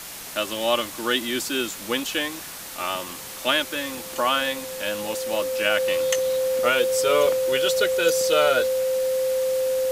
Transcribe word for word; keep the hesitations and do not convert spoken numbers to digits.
Has a lot of great uses: winching, um, clamping, prying, and most of all jacking. Alright, so we just took this uh,